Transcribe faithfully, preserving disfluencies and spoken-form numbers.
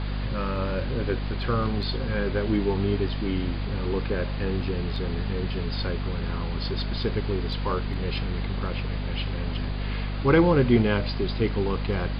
uh, the, the terms uh, that we will need as we uh, look at engines and engine cycle analysis, specifically the spark ignition and the compression ignition engine. What I want to do next is take a look at